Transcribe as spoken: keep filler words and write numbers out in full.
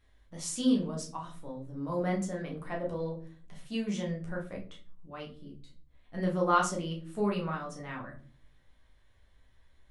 The scene was awful, the momentum incredible, the fusion perfect, white heat, and the velocity forty miles an hour.